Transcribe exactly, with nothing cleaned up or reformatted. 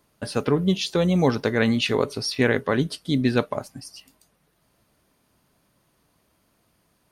Сотрудничество не может ограничиваться сферой политики и безопасности.